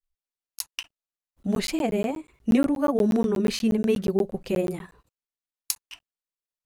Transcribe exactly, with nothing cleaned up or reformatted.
Mũcere nĩ ũrugagwo mũno mĩciĩ-inĩ mĩingĩ gũkũ Kenya.